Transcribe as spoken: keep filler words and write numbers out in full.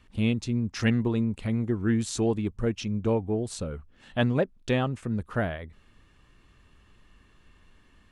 Panting, trembling kangaroos saw the approaching dog also, and leapt down from the crag.